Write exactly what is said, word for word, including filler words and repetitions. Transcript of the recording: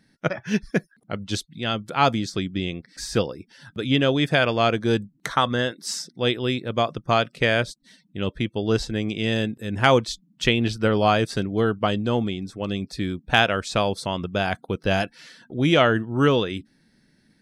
I'm just, you know, obviously being silly. But, you know, we've had a lot of good comments lately about the podcast, you know, people listening in and how it's changed their lives, and we're by no means wanting to pat ourselves on the back with that. We are really